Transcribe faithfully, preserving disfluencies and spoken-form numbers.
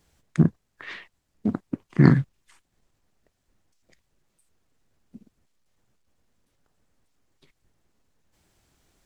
نعم.